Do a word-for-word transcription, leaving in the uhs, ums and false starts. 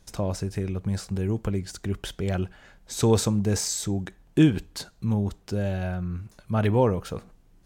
ta sig till åtminstone Europa Leagues gruppspel så som det såg ut mot eh, Maribor också.